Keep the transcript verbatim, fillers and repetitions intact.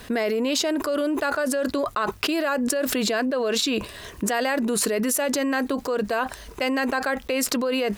Marination करून ताका जर तूं आख्खी रात जर फ्रिजांत दवरशी जाल्यार दुसऱ्या दिसा जेन्ना तूं करता तेन्ना ताका टेस्ट बरी येता.